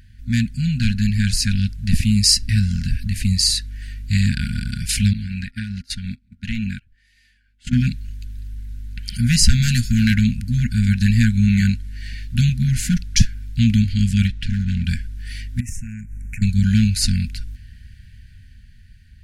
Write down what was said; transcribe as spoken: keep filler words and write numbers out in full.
Men under den här cellen det finns eld, det finns eh, flammande eld som brinner. Så vissa människor när de går över den här gången, de går fort om de har varit troende. Vissa kan gå långsamt.